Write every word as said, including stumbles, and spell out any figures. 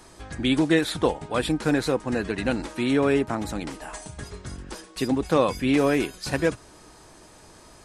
미국의 수도 워싱턴에서 보내드리는 브이오에이 방송입니다. 지금부터 브이오에이 새벽